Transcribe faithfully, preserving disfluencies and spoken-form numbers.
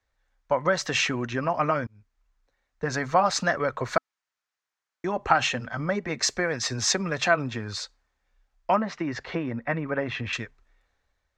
But rest assured, you're not alone. There's a vast network of families with your passion and may be experiencing similar challenges. Honesty is key in any relationship.